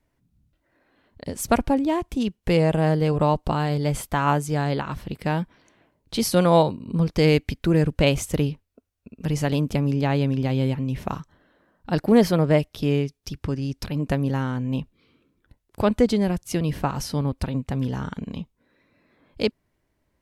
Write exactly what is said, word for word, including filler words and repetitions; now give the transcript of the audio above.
Sparpagliati per l'Europa e l'Est Asia e l'Africa ci sono molte pitture rupestri risalenti a migliaia e migliaia di anni fa. Alcune sono vecchie, tipo di trentamila anni. Quante generazioni fa sono trentamila anni? E